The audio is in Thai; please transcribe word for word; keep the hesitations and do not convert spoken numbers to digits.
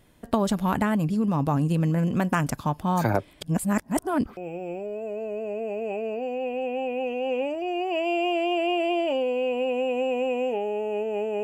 โตเฉพาะด้านอย่างที่คุณหมอบอกจริงๆมันมันมันต่างจากคอพ่อลักษณะลักษณะ